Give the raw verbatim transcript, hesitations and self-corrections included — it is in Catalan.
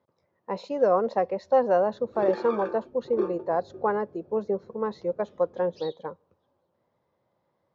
Així doncs, aquestes dades ofereixen moltes possibilitats quant a tipus d'informació que es pot transmetre.